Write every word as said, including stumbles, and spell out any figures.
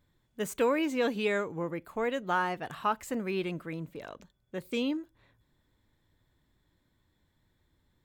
The stories you'll hear were recorded live at Hawks and Reed in Greenfield. The theme?